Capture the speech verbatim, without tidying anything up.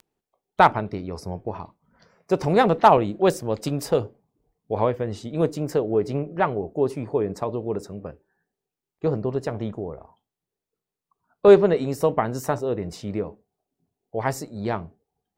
大盘跌有什么不好？这同样的道理，为什么精测我还会分析？因为精测我已经让我过去会员操作过的成本有很多都降低过了。二月份的营收百分之三十二点七六，我还是一样